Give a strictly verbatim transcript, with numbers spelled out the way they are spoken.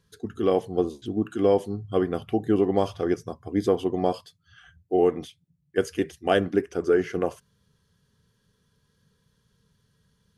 ist gut gelaufen, was ist so gut gelaufen, habe ich nach Tokio so gemacht, habe ich jetzt nach Paris auch so gemacht und jetzt geht mein Blick tatsächlich schon nach